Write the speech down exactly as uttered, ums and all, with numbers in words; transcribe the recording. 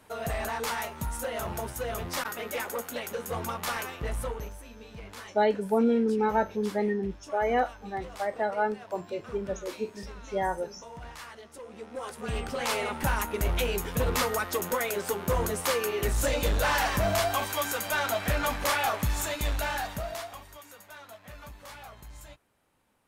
Zwei gewonnene Marathonrennen im Zweier und ein zweiter Rang komplettieren das Ergebnis des Jahres.